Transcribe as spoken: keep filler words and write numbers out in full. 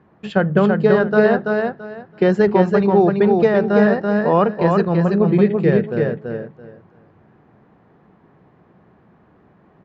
Shut down किया जाता है, कैसे कंपनी को ओपन किया जाता है और कैसे कंपनी को डिलीट किया जाता है।